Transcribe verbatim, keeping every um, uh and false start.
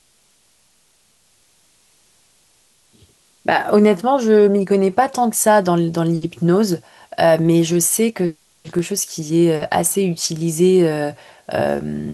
Bah, honnêtement, je m'y connais pas tant que ça dans, l- dans l'hypnose, euh, mais je sais que quelque chose qui est euh, assez utilisé euh, euh,